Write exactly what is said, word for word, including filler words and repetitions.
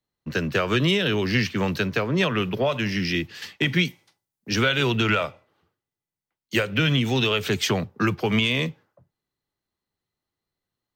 intervenir et aux juges qui vont intervenir le droit de juger. Et puis, je vais aller au-delà. Il y a deux niveaux de réflexion. Le premier,